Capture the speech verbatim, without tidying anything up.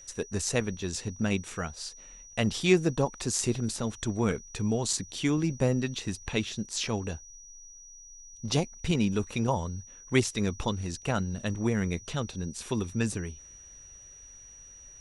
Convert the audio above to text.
that the savages had made for us, and here the doctor set himself to work to more securely bandage his patient's shoulder. Jack Penny looking on, resting upon his gun and wearing a countenance full of misery.